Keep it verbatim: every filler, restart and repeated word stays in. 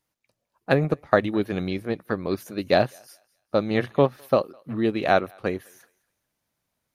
I think the party was an amusement for most of the guests, but Mirko felt really out of place.